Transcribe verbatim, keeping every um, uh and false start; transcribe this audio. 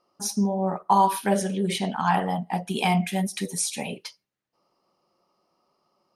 more off Resolution Island at the entrance to the strait.